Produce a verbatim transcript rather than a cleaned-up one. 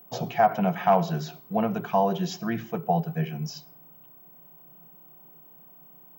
Also captain of Houses, one of the college's three football divisions.